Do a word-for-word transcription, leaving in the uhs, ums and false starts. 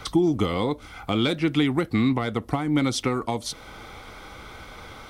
Schoolgirl, allegedly written by the Prime Minister of